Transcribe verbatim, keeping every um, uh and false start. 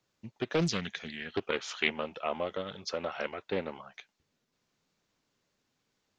und begann seine Karriere bei Fremad Amager in seiner Heimat Dänemark.